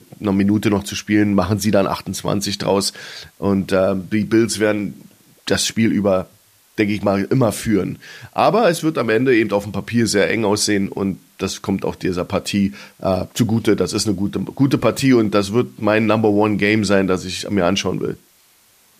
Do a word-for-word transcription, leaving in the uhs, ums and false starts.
einer Minute noch zu spielen, machen sie dann achtundzwanzig draus. Und äh, die Bills werden das Spiel über, denke ich mal, immer führen. Aber es wird am Ende eben auf dem Papier sehr eng aussehen und das kommt auch dieser Partie äh, zugute. Das ist eine gute, gute Partie und das wird mein Number One Game sein, das ich mir anschauen will.